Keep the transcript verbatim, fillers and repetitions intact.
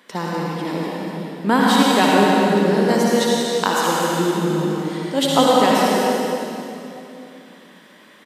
تمرین کرد. مهشید در حال کندن دستش از راه دور اومد. داشت آب دست